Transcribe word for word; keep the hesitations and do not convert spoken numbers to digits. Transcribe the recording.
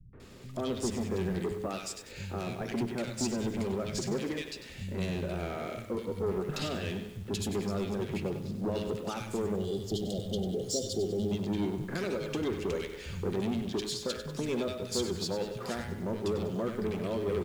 honestly think they're in a good spot. Um, I can see them becoming less significant, and uh, over time, just because not as many people love the platform and it's just not going to be accessible, they need to do kind of what Twitter's doing, where they need to just start cleaning up the service of all the crap and marketing and all the other